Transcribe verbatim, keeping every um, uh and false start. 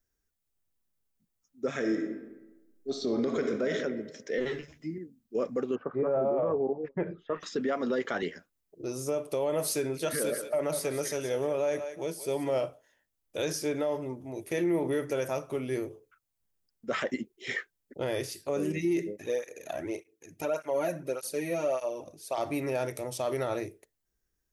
ده حقيقي. بص، والنكت البايخة اللي بتتقال دي برضه شخص بيقولها يا وهو شخص بيعمل لايك عليها. بالظبط، هو نفس الشخص بتاع نفس الناس اللي بيعملوا لايك، بص هما تحس ان هو م- فيلم وبيفضل يتعاد كل يوم. ده حقيقي. ماشي، قول طيب. لي آه، يعني ثلاث مواد دراسية صعبين، يعني كانوا صعبين عليك.